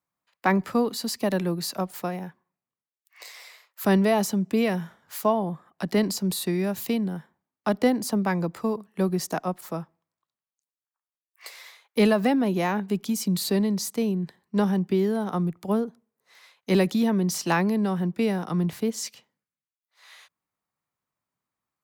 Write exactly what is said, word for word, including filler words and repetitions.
Bank på, så skal der lukkes op for jer. For enhver, som beder, får, og den, som søger, finder, og den, som banker på, lukkes der op for. Eller hvem af jer vil give sin søn en sten, når han beder om et brød, eller give ham en slange, når han beder om en fisk?